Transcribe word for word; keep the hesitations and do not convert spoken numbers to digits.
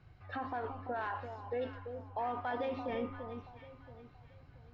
types of graphs, straight or foundation.